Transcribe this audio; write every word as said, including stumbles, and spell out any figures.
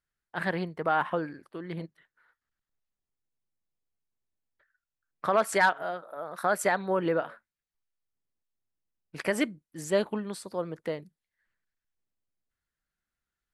اخر هنت بقى، حاول تقول لي هنت. خلاص يا عم، خلاص يا عم قول لي بقى. الكذب ازاي كل نص اطول من التاني؟